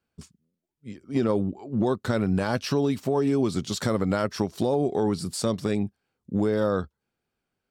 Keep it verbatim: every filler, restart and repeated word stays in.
you know, work kind of naturally for you? Was it just kind of a natural flow, or was it something where